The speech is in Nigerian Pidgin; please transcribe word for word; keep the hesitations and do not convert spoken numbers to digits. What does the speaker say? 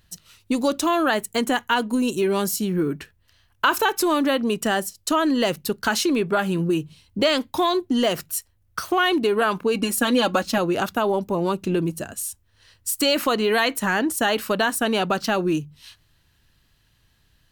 you go turn right, enter Aguiyi Ironsi Road. After two hundred meters, turn left to Kashim Ibrahim Way. Then come left, climb the ramp wey dey Sani Abacha Way after one point one kilometers. Stay for the right hand side for that Sani Abacha Way.